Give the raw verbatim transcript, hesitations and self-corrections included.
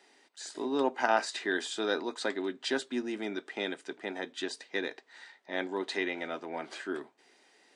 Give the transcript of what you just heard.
just a little past here, so that it looks like it would just be leaving the pin if the pin had just hit it, and rotating another one through.